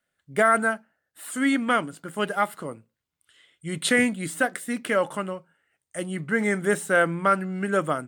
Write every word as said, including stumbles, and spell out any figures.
Ghana, three months before the AFCON. You change, you sack C K O'Connell, and you bring in this uh, Manu Milovan.